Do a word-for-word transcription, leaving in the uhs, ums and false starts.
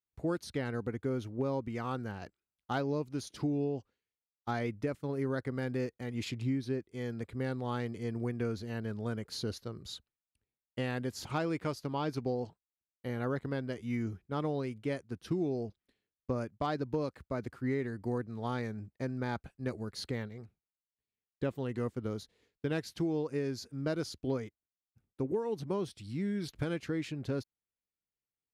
port scanner, but it goes well beyond that. I love this tool. I definitely recommend it, and you should use it in the command line in Windows and in Linux systems. And it's highly customizable, and I recommend that you not only get the tool, but buy the book by the creator, Gordon Lyon, Nmap Network Scanning. Definitely go for those. The next tool is Metasploit, the world's most used penetration test.